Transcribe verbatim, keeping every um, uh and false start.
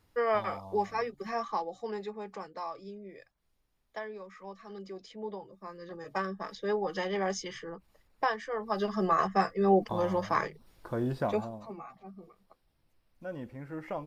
是我法语不太好，我后面就会转到英语，但是有时候他们就听不懂的话，那就没办法。所以我在这边其实办事的话就很麻烦，因为我不会说法语，可以想象，就很麻烦很麻烦。那你平时上